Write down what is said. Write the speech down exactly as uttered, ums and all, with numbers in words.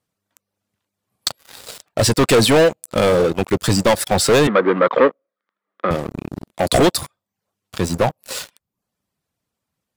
À cette occasion, euh, donc le président français, Emmanuel Macron, euh, entre autres présidents,